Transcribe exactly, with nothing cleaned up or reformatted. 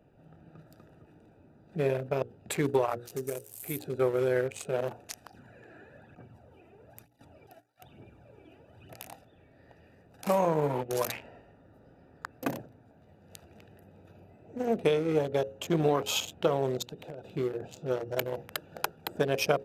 Yeah, about two blocks. We've got pieces over there, so. Oh boy. Okay, I got two more stones to cut here, so that'll finish up